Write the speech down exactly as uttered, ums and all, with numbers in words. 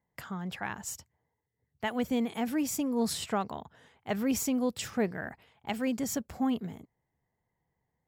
contrast. That within every single struggle, every single trigger, every disappointment,